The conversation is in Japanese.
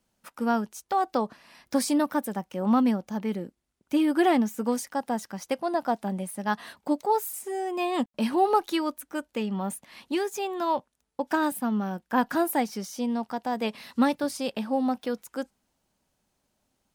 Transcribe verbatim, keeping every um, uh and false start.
腹話内と、あと年の数だけお豆を食べるっていうぐらいの過ごし方しかしてこなかったんですが、ここ数年恵方巻きを作っています。友人のお母様が関西出身の方で、毎年恵方巻きを作って